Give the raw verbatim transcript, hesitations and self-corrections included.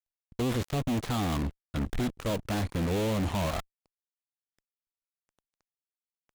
There was a sudden calm, and Pete dropped back in awe and horror.